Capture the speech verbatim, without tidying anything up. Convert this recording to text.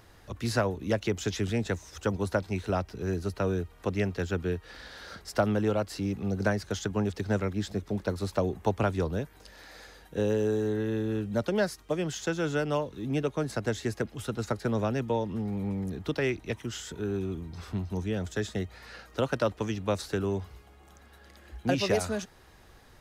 opisał, jakie przedsięwzięcia w ciągu ostatnich lat zostały podjęte, żeby stan melioracji Gdańska, szczególnie w tych newralgicznych punktach, został poprawiony. Yy, natomiast powiem szczerze, że no, nie do końca też jestem usatysfakcjonowany, bo mm, tutaj, jak już yy, mówiłem wcześniej, trochę ta odpowiedź była w stylu misia. Ale powiedzmy, że...